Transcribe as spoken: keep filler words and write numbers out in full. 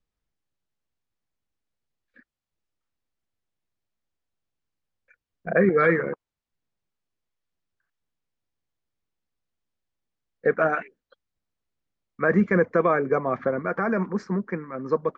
ايوه ايوه. يبقى ما دي كانت تبع الجامعه فعلا بقى. تعالى بص، ممكن نظبط